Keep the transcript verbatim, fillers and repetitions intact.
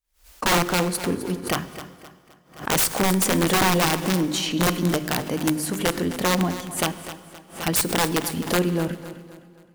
Holocaustul uitat, ascuns în râurile adânci și nevindecate din sufletul traumatizat al supraviețuitorilor